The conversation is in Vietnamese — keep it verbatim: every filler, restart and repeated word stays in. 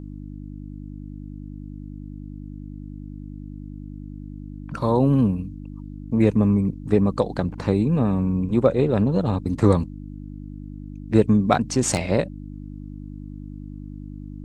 Không, việc mà mình việc mà cậu cảm thấy mà như vậy ấy là nó rất là bình thường. Việc bạn chia sẻ